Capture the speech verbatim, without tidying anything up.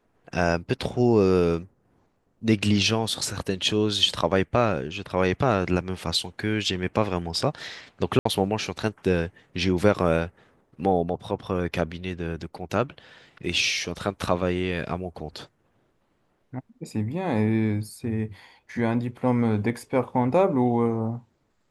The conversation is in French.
euh, un peu trop euh, négligent sur certaines choses. Je travaille pas, je travaillais pas de la même façon qu'eux. J'aimais pas vraiment ça. Donc là, en ce moment, je suis en train de, j'ai ouvert euh, mon, mon propre cabinet de, de comptable et je suis en train de travailler à mon compte. Ouais, c'est bien. Et c'est, tu as un diplôme d'expert comptable ou... euh,